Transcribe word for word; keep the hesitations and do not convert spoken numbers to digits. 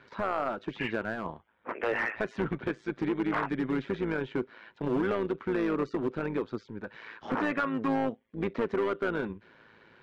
스타 출신이잖아요. 네. 패스면 패스, 드리블이면 드리블, 슛이면 슛. 정말 올라운드 플레이어로서 못하는 게 없었습니다. 허재 감독 밑에 들어갔다는